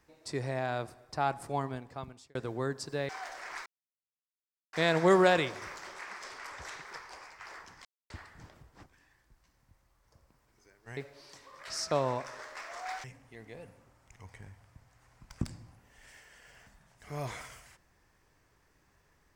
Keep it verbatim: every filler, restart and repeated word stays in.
to have Todd Foreman come and share the word today. And we're ready. Is that right? So, you're good. Okay. Oh.